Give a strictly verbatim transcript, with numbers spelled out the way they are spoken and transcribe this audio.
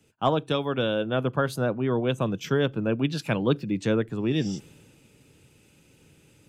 I looked over to another person that we were with on the trip, and they, we just kind of looked at each other because we didn't